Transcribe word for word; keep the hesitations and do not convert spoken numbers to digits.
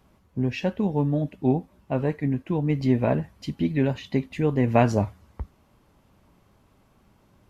Le château remonte au avec une tour médiévale, typique de l'architecture des Wasa.